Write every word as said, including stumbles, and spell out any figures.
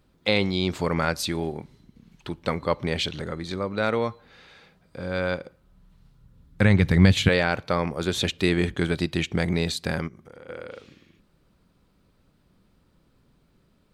ennyi információ tudtam kapni esetleg a vízilabdáról. Rengeteg meccsre jártam, az összes tévés közvetítést megnéztem.